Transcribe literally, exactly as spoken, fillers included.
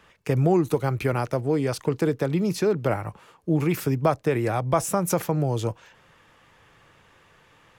che è molto campionata. Voi ascolterete all'inizio del brano un riff di batteria abbastanza famoso.